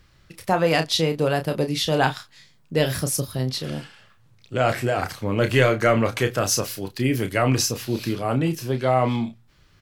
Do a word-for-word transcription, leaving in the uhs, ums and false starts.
כתב היד שדולת עבדי שלח דרך הסוכן שלו. לאט לאט, כמו נגיע גם לקטע הספרותי וגם לספרות איראנית וגם